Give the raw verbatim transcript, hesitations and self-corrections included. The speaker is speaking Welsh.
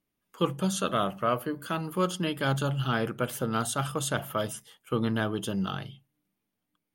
Pwrpas yr arbrawf yw canfod neu gadarnhau'r berthynas achos effaith rhwng y newidynau.